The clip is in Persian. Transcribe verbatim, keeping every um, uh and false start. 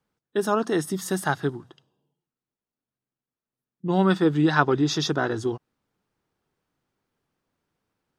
اظهارات استیو سه صفحه بود. نهم فوریه حوالی شش بعد از ظهر.